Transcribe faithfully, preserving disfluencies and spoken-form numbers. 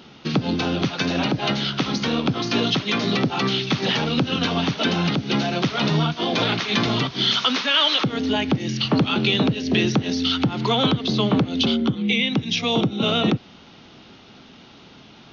I'm down to earth like this, rocking this business. I've grown up so much, I'm in control of love.